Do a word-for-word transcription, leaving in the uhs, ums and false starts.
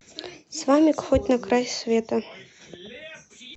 с вами хоть на край света